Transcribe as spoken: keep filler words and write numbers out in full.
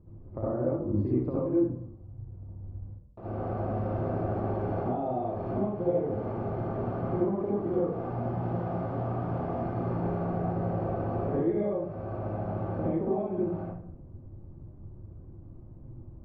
Fire it up and see if it's all good. Ah, much better. More turkey turf. There you go. Thanks for watching.